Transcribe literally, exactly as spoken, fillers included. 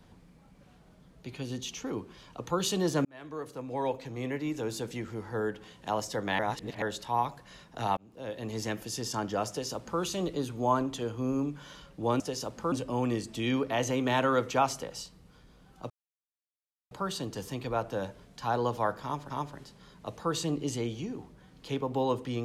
Because it's true. A person is a member of the moral community. Those of you who heard Alistair McIntyre's talk um, uh, and his emphasis on justice, a person is one to whom one's a person's own is due as a matter of justice. A person, to think about the title of our conference, a person is a you capable of being